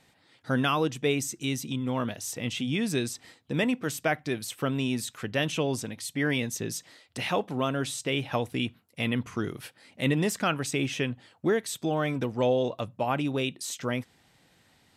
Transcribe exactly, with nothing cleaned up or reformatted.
Her knowledge base is enormous, and she uses the many perspectives from these credentials and experiences to help runners stay healthy and improve. And in this conversation, we're exploring the role of body weight strength.